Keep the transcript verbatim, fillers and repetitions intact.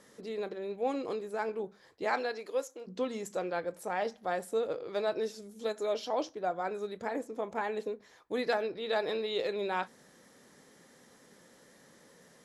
die in Berlin wohnen und die sagen, du, die haben da die größten Dullis dann da gezeigt, weißt du, wenn das nicht vielleicht sogar Schauspieler waren, die so die peinlichsten vom Peinlichen, wo die dann, die dann in die, in die Nachrichten